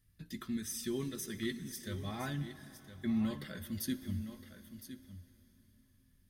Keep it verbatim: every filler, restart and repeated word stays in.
hat die Kommission das Ergebnis der Wahlen im Nordteil von Zypern.